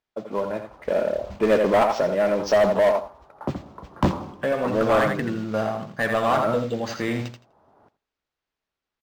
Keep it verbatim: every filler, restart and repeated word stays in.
هناك الدنيا تبقى احسن يعني ونساعد بعض. ايوه، ما انت معاك ال- هيبقى معاك برضه مصريين.